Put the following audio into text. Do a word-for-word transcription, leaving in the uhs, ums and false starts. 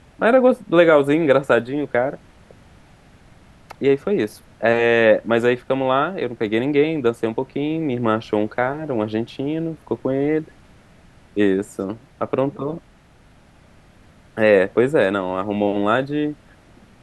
Mas era gos- legalzinho, engraçadinho, cara. E aí foi isso. É, mas aí ficamos lá, eu não peguei ninguém, dancei um pouquinho, minha irmã achou um cara, um argentino, ficou com ele. Isso. Aprontou. É, pois é, não, arrumou um lá de